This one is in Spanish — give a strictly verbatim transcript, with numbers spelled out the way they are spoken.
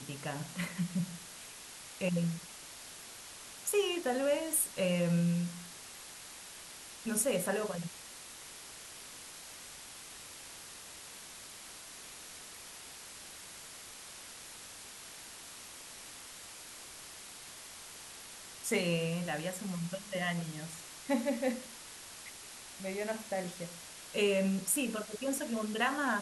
política. Eh, sí, tal vez, em, no sé, es algo con... Sí, la vi hace un montón de años. Me dio nostalgia. Em, sí, porque pienso que un drama